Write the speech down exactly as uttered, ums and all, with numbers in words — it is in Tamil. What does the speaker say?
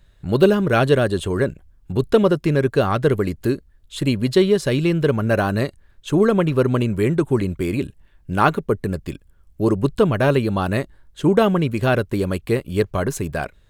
முதலாம் இராஜராஜ சோழன் புத்த மதத்தினருக்கு ஆதரவளித்து ஸ்ரீ விஜய சைலேந்திர மன்னரான சூளமணிவர்மனின் வேண்டுகோளின் பேரில் நாகப்பட்டினத்தில் ஒரு புத்த மடாலயமான சூடாமணி விஹாரத்தை அமைக்க ஏற்பாடு செய்தார்.